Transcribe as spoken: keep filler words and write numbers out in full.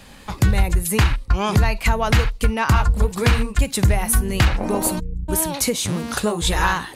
magazine. Uh. You like how I look in the aqua green? Get your Vaseline, roll some with some tissue and close your eyes.